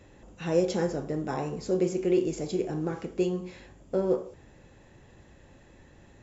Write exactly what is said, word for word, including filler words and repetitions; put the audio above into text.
higher chance of them buying so basically it's actually a marketing uh